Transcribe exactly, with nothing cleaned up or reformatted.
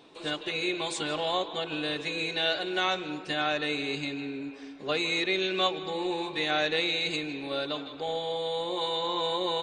تقيم صراط الذين أنعمت عليهم غير المغضوب عليهم ولا الضالين.